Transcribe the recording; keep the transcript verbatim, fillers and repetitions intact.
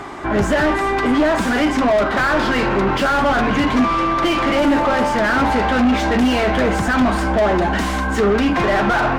Ja sam recimo tražila i proučavala, međutim te kreme koje se nanose to ništa nije, to je samo s polja. Celulit treba